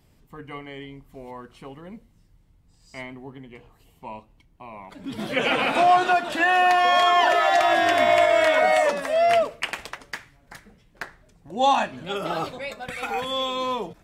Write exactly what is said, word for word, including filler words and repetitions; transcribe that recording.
for donating for children, and we're gonna get fucked up. For the kids! One! Great motivation.